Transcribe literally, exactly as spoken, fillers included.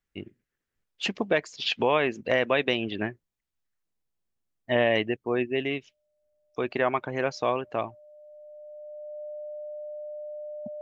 Tipo Backstreet Boys, é boy band, né? É, e depois ele foi criar uma carreira solo e tal.